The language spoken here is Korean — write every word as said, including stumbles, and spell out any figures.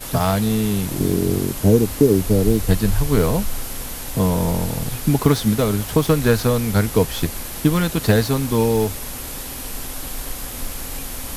많이 그 자유롭게 의사를 개진하고요. 어, 뭐 그렇습니다. 그래서 초선, 재선 가릴 거 없이 이번에 또 재선도